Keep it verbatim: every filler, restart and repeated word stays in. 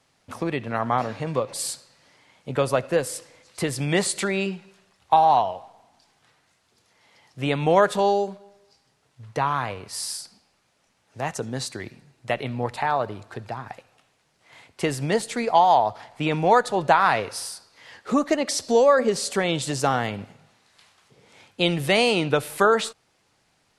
included in our modern hymn books. It goes like this: "'Tis mystery all, the immortal dies." That's a mystery, that immortality could die. "'Tis mystery all, the immortal dies. Who can explore his strange design? In vain the first